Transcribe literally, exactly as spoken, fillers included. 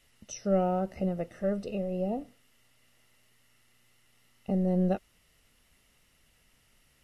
draw kind of a curved area, and then the